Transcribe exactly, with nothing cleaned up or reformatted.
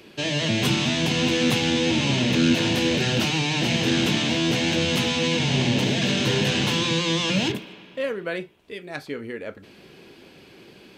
Hey everybody, Dave Nasty over here at Epic.